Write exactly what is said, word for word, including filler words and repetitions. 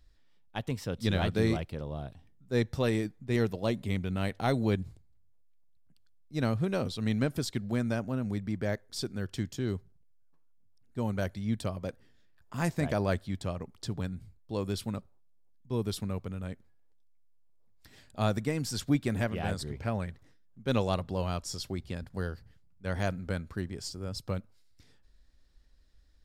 I think so too. You know, I do they, like it a lot. They play. They are the light game tonight. I would. You know, who knows? I mean, Memphis could win that one, and we'd be back sitting there two two, going back to Utah. But I think right. I like Utah to, to win, blow this one up, blow this one open tonight. Uh, the games this weekend haven't yeah, been as compelling. Been a lot of blowouts this weekend where there hadn't been previous to this, but